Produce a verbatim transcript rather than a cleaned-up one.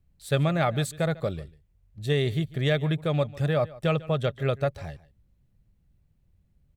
ସେମାନେ ଆବିଷ୍କାର କଲେ, ଯେ ଏହି କ୍ରିୟାଗୁଡ଼ିକ ମଧ୍ୟରେ ଅତ୍ୟଳ୍ପ ଜଟିଳତା ଥାଏ ।